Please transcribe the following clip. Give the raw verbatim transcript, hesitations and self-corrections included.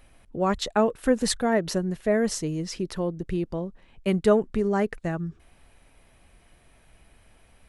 "Watch out for the scribes and the Pharisees," he told the people, "and don't be like them."